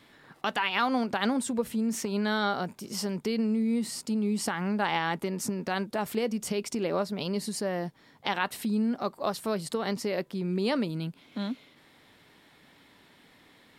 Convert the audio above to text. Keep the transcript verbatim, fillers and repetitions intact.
Og der er jo nogle, der er nogle super fine scener, og de, sådan, det er nye, de nye sange, der er. Den, sådan, der, der er flere af de takes, de laver, som jeg egentlig synes er, er ret fine, og også får historien til at give mere mening. Mm.